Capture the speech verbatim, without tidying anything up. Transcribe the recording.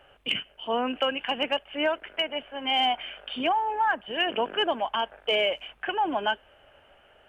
本当に風が強くてですね、気温はじゅうろくどもあって、雲もな